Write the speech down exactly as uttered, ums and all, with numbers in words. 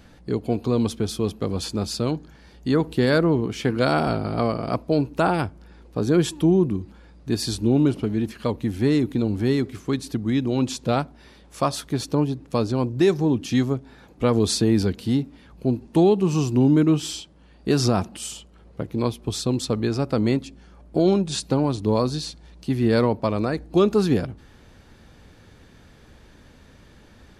eu conclamo as pessoas para vacinação e eu quero chegar a, a apontar, fazer um estudo desses números para verificar o que veio, o que não veio, o que foi distribuído, onde está. Faço questão de fazer uma devolutiva para vocês aqui com todos os números exatos, para que nós possamos saber exatamente onde estão as doses que vieram ao Paraná e quantas vieram.